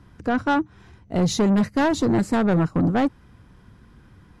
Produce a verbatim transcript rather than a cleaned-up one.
ככה של מחקר שנעשה במכון ויצמן.